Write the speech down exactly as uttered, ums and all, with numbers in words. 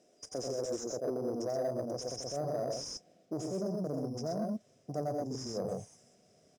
Pagesos que colonitzaren aquestes terres ho feren per mitjà de la divisió.